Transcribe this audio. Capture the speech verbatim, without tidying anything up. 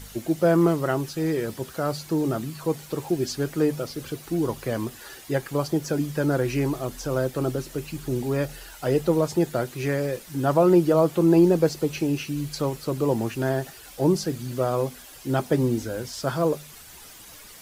Ukupem v rámci podcastu Na východ trochu vysvětlit asi před půl rokem, jak vlastně celý ten režim a celé to nebezpečí funguje. A je to vlastně tak, že Navalny dělal to nejnebezpečnější, co, co bylo možné. On se díval na peníze, sahal